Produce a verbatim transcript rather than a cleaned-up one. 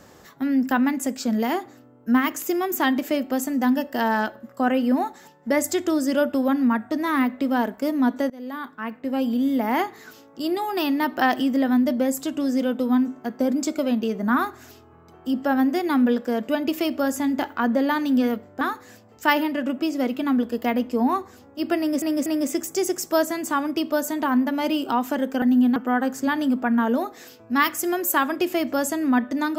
Comment செக்ஷனில். Maximum seventy five percent தாங்க க குறையும். Best two zero two one மட்டும்தான் ஆக்டிவாக இருக்குது, மற்றதெல்லாம் ஆக்டிவாக இல்லை. இன்னொன்று என்ன இதில் வந்து best two zero two one தெரிஞ்சுக்க வேண்டியதுன்னா, இப்போ வந்து நம்மளுக்கு டுவெண்ட்டி ஃபைவ் பர்சன்ட் அதெல்லாம் நீங்கள் ஃபைவ் ஹண்ட்ரட் ருபீஸ் வரைக்கும் நம்மளுக்கு கிடைக்கும். இப்போ நீங்கள் நீங்கள் நீங்கள் sixty six percent seventy percent அந்த மாதிரி ஆஃபர் இருக்கிற நீங்கள் என்ன ப்ராடக்ட்ஸ்லாம் நீங்கள் பண்ணாலும் மேக்ஸிமம் செவன்ட்டி ஃபைவ் பர்சன்ட் மட்டும்தாங்க